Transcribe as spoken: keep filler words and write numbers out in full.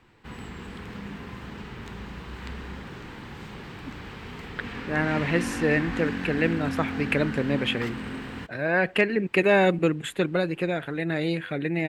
يعني انا بحس ان انت بتكلمنا يا صاحبي كلام تنمية بشرية. اتكلم كده بالبسط البلدي كده، خلينا ايه خليني